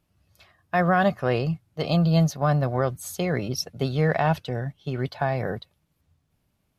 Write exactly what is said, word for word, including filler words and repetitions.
Ironically, the Indians won the World Series the year after he retired.